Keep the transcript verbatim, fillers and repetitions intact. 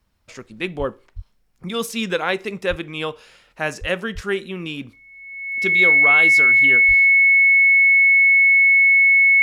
Rookie Big Board, you'll see that I think Devin Neal has every trait you need to be a riser here